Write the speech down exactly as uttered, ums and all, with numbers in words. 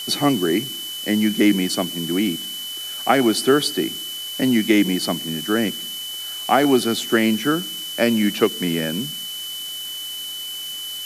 was hungry, and you gave me something to eat. I was thirsty, and you gave me something to drink. I was a stranger, and you took me in.